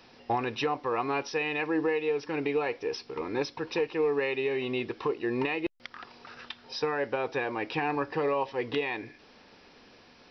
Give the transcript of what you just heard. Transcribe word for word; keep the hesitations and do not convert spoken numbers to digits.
on a jumper. I'm not saying every radio is going to be like this, but on this particular radio you need to put your negative. Sorry about that, my camera cut off again.